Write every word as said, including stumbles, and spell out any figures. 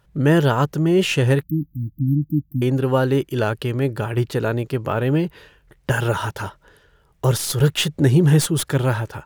मैं रात में शहर के ए टी एम के केंद्र वाले इलाके में गाड़ी चलाने के बारे में डर रहा था और सुरक्षित नहीं महसूस कर रहा था।